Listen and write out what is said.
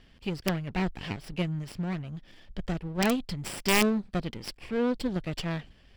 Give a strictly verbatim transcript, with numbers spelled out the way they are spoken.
He is going about the house again this morning, but that white and still that it is cruel to look at her.